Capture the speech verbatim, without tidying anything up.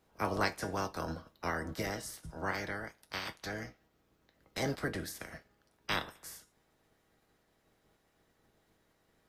I would like to welcome our guest writer, actor, and producer, Alex.